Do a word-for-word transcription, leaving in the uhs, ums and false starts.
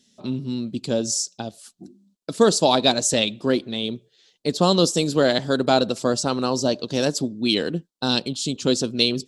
Mm-hmm, because I've, first of all, I gotta say, great name. It's one of those things where I heard about it the first time and I was like, okay, that's weird. Uh, interesting choice of names.